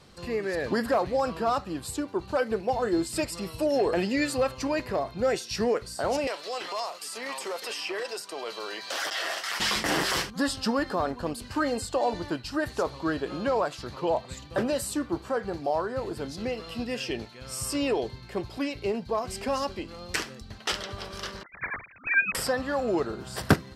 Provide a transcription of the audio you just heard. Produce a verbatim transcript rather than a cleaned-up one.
came in. We've got one copy of Super Pregnant Mario sixty-four and a used left Joy-Con. Nice choice. I only have one box, so you two have to share this delivery. This Joy-Con comes pre-installed with a drift upgrade at no extra cost. And this Super Pregnant Mario is a mint condition, sealed, complete in-box copy. Send your orders.